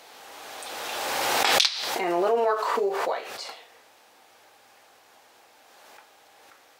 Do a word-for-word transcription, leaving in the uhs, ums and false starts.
And a little more cool white.